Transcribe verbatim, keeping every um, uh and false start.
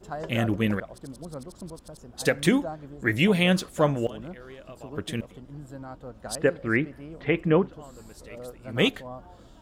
and win rate. Step two, review hands from one area of opportunity. Step three, take notes on the mistakes that you make.